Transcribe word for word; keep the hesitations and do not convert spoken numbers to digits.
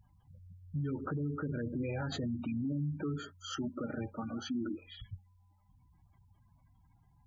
Yo creo que refleja sentimientos súper reconocibles.